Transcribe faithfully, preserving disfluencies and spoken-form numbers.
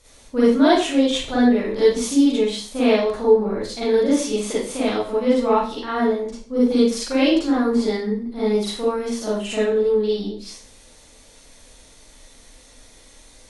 With much rich plunder the besiegers sailed homewards, and Odysseus set sail for his rocky island, with its great mountain and its forest of trembling leaves.